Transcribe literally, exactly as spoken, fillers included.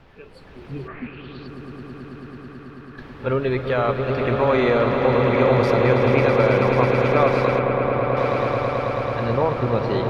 Men undrar vilka, jag tycker bra i vilka omständigheter mina börjar de fattar förstås. En enorm problematik.